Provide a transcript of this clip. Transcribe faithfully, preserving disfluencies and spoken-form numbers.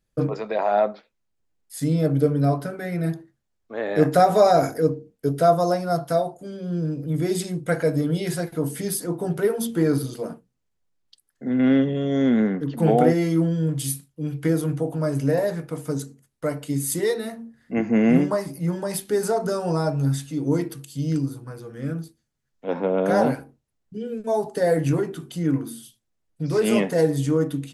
tô fazendo errado. Sim, abdominal também, né? Eu É. tava, eu, eu tava lá em Natal com, em vez de ir pra academia, sabe o que eu fiz? Eu comprei uns pesos lá. Hum, Eu que bom. comprei um, de- um peso um pouco mais leve para fazer, para aquecer, né? E um Uhum. mais, e um mais pesadão lá, né? Acho que oito quilos, mais ou menos. Aham. Cara, um halter de oito quilos, com dois Sim. halteres de oito